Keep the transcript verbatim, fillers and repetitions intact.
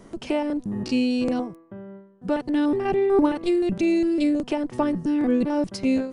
can't deal. But no matter what you do, you can't find the root of two.